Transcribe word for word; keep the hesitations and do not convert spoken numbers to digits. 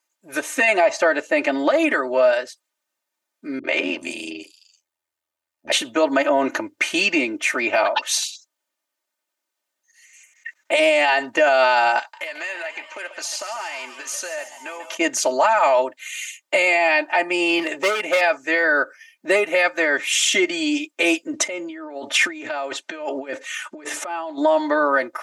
the thing I started thinking later was maybe I should build my own competing treehouse. And uh, and then I could put up a sign that said "No kids allowed," and I mean they'd have their they'd have their shitty eight and ten year old treehouse built with with found lumber and